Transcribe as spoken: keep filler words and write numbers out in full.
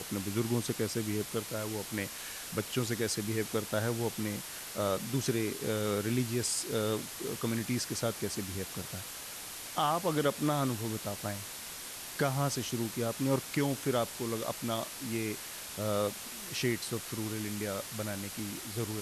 अपने बुज़ुर्गों से कैसे बिहेव करता है, वो अपने बच्चों से कैसे बिहेव करता है, वो अपने दूसरे रिलीजियस कम्युनिटीज़ के साथ कैसे बिहेव करता है। आप अगर अपना अनुभव बता पाएँ, कहाँ से शुरू किया आपने और क्यों फिर आपको लगा अपना ये शेड्स ऑफ रूरल इंडिया बनाने की ज़रूरत